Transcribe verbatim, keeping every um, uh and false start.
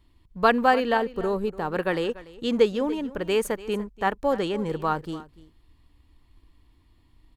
பன்வாரிலால் புரோஹித் அவர்களே இந்த யூனியன் பிரதேசத்தின் தற்போதைய நிர்வாகி.